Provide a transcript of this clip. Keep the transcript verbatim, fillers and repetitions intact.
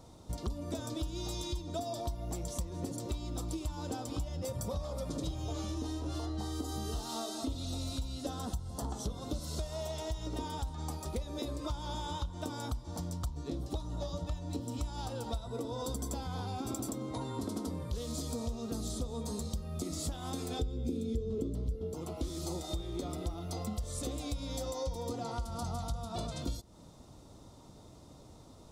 Un camino es el destino que ahora viene por mí. La vida son dos penas que me matan, del fondo de mi alma brota. Tres corazones que sangran y lloran, porque no puede amar, se llora.